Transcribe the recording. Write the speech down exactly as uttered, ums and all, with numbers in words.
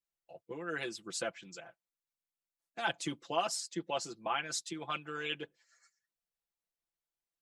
What are his receptions at? Ah, two plus. Two plus is minus two hundred.